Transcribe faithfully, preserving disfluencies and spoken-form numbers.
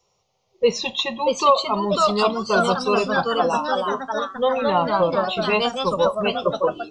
È succeduto, è succeduto a Monsignor Salvatore Maccalà, nominato arcivescovo metropolita.